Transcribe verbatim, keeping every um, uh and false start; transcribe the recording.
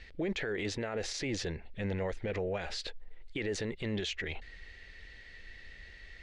Winter is not a season in the North Middle West. It is an industry.